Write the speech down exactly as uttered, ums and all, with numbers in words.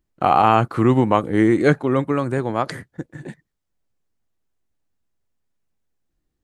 아, 아, 그루브 막, 으, 꿀렁꿀렁 대고 막.